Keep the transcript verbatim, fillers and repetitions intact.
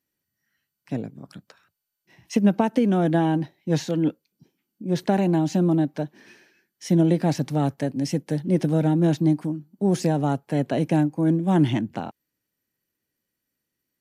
kelle vuokrataan. Sitten me patinoidaan, jos, on, jos tarina on semmoinen, että siinä on likaiset vaatteet, niin sitten niitä voidaan myös niin kuin uusia vaatteita ikään kuin vanhentaa.